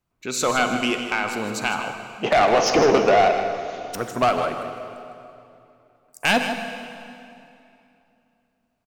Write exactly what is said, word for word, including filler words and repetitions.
Just so happened to be Aslan's How. Yeah, let's go with that. That's what I like. At